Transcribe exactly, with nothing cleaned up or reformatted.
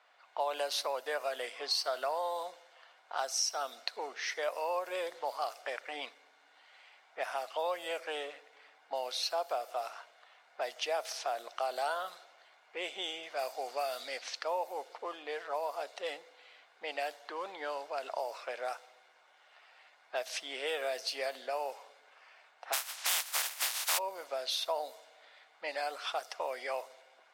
قال صادق علیه السلام الصمت شعار المحققین، به حقایق ما سبق و جف القلم بهی و هو مفتاح کل راحت من الدنیا و الاخره و فیه رضی الله تحت و صام من الخطایا.